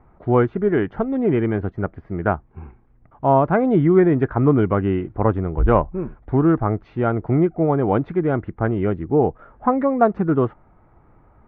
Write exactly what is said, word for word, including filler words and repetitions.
구월 십일일 첫눈이 내리면서 진압됐습니다. 음. 어, 당연히 이후에는 이제 갑론을박이 벌어지는 거죠. 음. 불을 방치한 국립공원의 원칙에 대한 비판이 이어지고 환경단체들도